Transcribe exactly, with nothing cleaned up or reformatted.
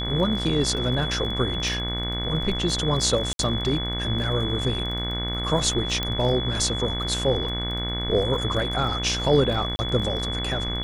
and one hears of a natural bridge. One pictures to oneself some deep and narrow ravine, across which a bold mass of rock has fallen, or a great arch hollowed out like the vault of a cavern.